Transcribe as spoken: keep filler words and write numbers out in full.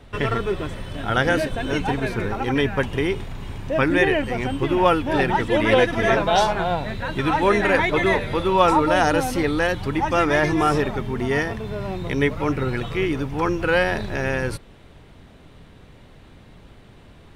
அழகாக திருப்பி சொல்கிறேன். என்னை பற்றி பல்வேறு பொது வாழ்க்கையில் இருக்கக்கூடிய எனக்கு இது போன்ற பொது பொது வாழ்வில் அரசியலில் துடிப்பாக வேகமாக இருக்கக்கூடிய என்னை போன்றவர்களுக்கு இது போன்ற